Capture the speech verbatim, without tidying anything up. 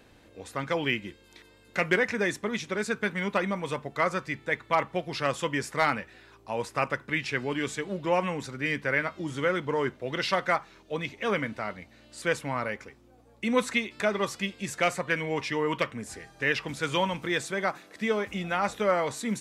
ostanka u ligi. Kad bi rekli da iz prvih četrdeset pet minuta imamo za pokazati tek par pokušaja s obje strane, a ostatak priče vodio se uglavnom u sredini terena uz velik broj pogrešaka, onih elementarnih, sve smo vam rekli. Imotski kadrovski iskasapljen u oči ove utakmice, teškom sezonom prije svega htio je i nastojao svim